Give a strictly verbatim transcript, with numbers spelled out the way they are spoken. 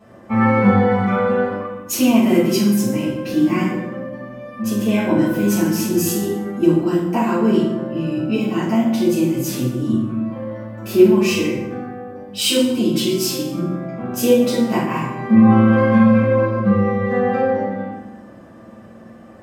亲爱的弟兄姊妹平安，今天我们分享信息有关大卫与约拿单之间的情谊，题目是兄弟之情，坚贞的爱。